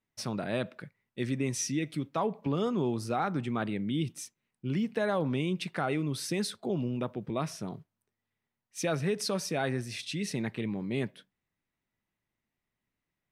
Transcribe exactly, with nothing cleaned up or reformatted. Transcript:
da época evidencia que o tal plano ousado de Maria Mirtz literalmente caiu no senso comum da população. Se as redes sociais existissem naquele momento,